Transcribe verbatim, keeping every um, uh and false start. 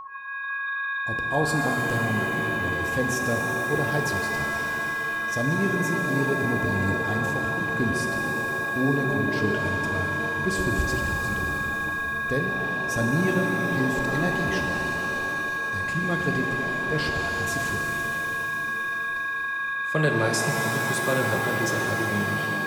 Ob Außenwände, neue Fenster oder Heizungstausch. Sanieren Sie Ihre Immobilie einfach und günstig, ohne Grundschuldeintrag bis fünfzigtausend Euro. Denn Sanieren hilft Energiesparen. Der Klimakredit der Sparkasse Fürth. Von den meisten Fußballern hört man diese Frage wenig.